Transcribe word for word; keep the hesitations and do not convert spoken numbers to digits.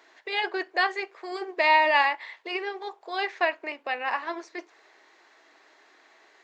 मेरा घुटना से खून बह रहा है, लेकिन हमको कोई फर्क नहीं पड़ रहा। हम उस पर